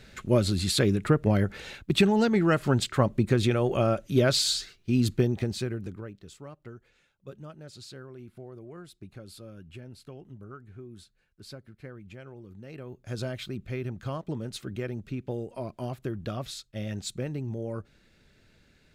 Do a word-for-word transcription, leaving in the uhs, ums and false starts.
was, as you say, the tripwire. But, you know, let me reference Trump because, you know, uh, yes, he's been considered the great disruptor, but not necessarily for the worse because uh, Jens Stoltenberg, who's the Secretary General of NATO, has actually paid him compliments for getting people uh, off their duffs and spending more